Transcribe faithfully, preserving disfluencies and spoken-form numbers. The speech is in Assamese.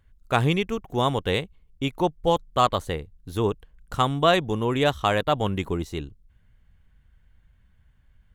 কাহিনীটোত কোৱা মতে ইকোপ পট তাত আছে, য'ত খাম্বাই বনৰীয়া ষাঁড় এটা বন্দী কৰিছিল।